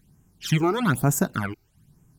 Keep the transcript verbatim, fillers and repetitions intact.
شیوانه نفس عمیق